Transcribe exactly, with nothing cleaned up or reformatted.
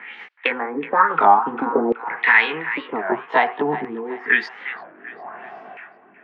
Gemeinsam gaben die beiden Parteien sich Neues Zeitung und Neues Österreich.